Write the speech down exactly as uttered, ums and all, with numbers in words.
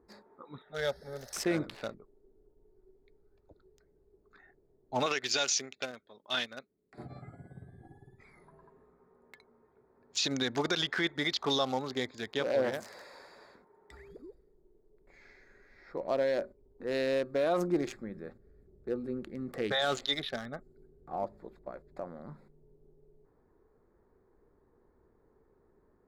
Ama sen yapmayı unutma Sync. yani sen de. Ona da güzel sync'ten yapalım. Aynen. Şimdi burada liquid bridge kullanmamız gerekecek. Yap oraya. Evet. Şu araya ee, beyaz giriş miydi? Building intake. Beyaz giriş aynen. Output pipe tamam.